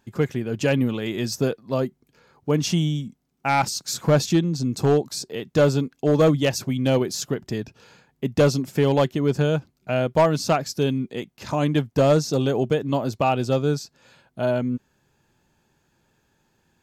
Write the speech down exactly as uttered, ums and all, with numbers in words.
quickly though, genuinely, is that like when she asks questions and talks, it doesn't, although yes we know it's scripted, it doesn't feel like it with her. uh, Byron Saxton, it kind of does a little bit, not as bad as others. um